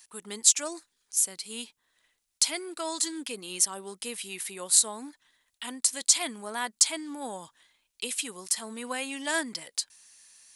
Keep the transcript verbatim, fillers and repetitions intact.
"Good minstrel," said he, "ten golden guineas I will give you for your song, and to the ten will add ten more, if you will tell me where you learned it."